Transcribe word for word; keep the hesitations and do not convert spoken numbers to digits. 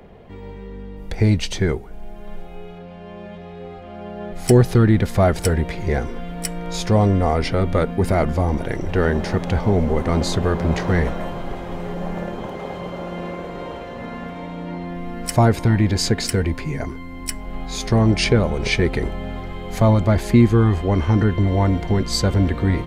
Page two. four thirty to five thirty p m Strong nausea but without vomiting during trip to Homewood on suburban train. five thirty to six thirty p m Strong chill and shaking, followed by fever of one hundred one point seven degrees.